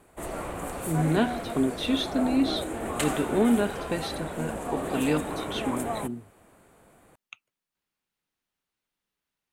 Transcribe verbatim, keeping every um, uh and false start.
Nacht fan it tsjusterlies wurdt de oandacht festige op de ljochtsversmoarging.